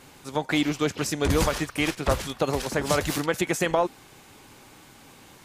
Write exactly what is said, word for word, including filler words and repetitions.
Vão cair os dois para cima dele, vai ter de cair, portanto o Turtle consegue levar aqui o primeiro, fica sem bala.